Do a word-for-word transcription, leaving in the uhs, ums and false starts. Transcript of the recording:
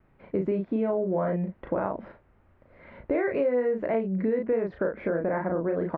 Ezekiel one twelve. There is a good bit of scripture that I have a really